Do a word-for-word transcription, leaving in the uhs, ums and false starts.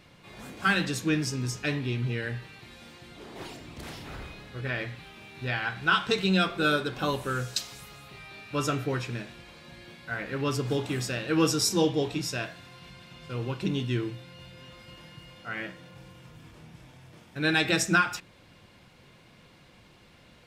Kinda just wins in this endgame here. Okay. Yeah, not picking up the, the Pelipper was unfortunate. Alright, it was a bulkier set. It was a slow, bulky set. So what can you do? Alright. And then I guess not...